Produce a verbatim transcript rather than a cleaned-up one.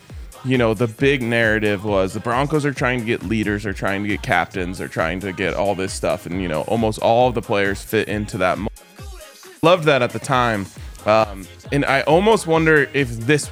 you know, the big narrative was the Broncos are trying to get leaders, are trying to get captains, are trying to get all this stuff. And, you know, almost all of the players fit into that. Loved that at the time. Um, and I almost wonder if this